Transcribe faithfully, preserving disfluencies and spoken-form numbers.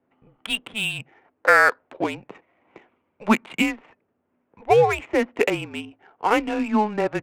geeky, er, point, which is, Rory says to Amy, I know you'll never